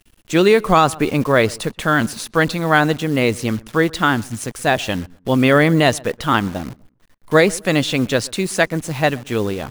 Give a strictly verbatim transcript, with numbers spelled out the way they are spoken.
Julia Crosby and Grace took turns sprinting around the gymnasium three times in succession, while Miriam Nesbitt timed them, Grace finishing just two seconds ahead of Julia.